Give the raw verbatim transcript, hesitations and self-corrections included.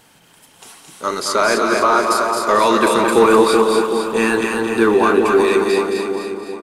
On the side of the box are all the different coils and their wattage ratings.